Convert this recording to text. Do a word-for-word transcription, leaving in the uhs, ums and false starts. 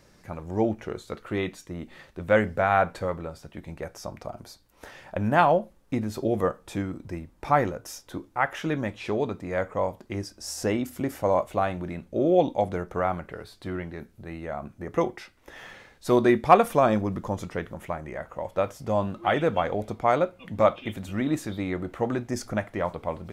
kind of rotors that creates the, the very bad turbulence that you can get sometimes. And now it is over to the pilots to actually make sure that the aircraft is safely flying within all of their parameters during the, the, um, the approach. So the pilot flying will be concentrating on flying the aircraft. That's done either by autopilot, but if it's really severe, we probably disconnect the autopilot a bit